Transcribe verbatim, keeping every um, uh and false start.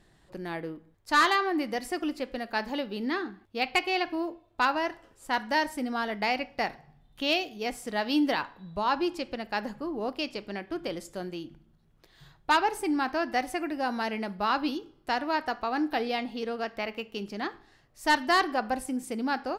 చాలా మంది దర్శకులు చెప్పిన కథలు విన్నా ఎట్టకేలకు పవర్, సర్దార్ సినిమాల director K S Ravindra Bobby చెప్పిన కథకు ఓకే చెప్పినట్టు తెలుస్తోంది. పవర్ సినిమాతో దర్శకుడిగా మారిన బాబీ తర్వాత పవన్ కళ్యాణ్ హీరోగా తెరకెక్కించిన సర్దార్ గబ్బర్ సింగ్ సినిమాతో